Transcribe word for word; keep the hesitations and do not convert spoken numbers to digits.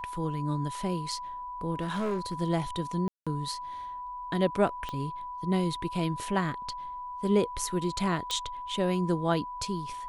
falling on the face bored a hole to the left of the nose, and abruptly the nose became flat, the lips were detached, showing the white teeth.